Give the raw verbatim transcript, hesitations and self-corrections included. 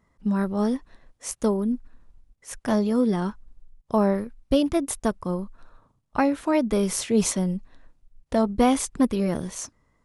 Marble, stone, scagliola, or painted stucco are for this reason the best materials.